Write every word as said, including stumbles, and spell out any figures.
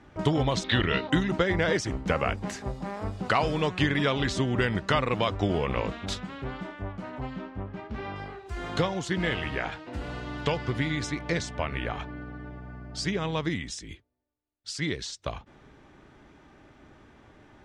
Tuomas Kyrö ylpeinä esittävät kaunokirjallisuuden karvakuonot. Kausi neljä. Top viisi Espanja. Sijalla viisi. Siesta.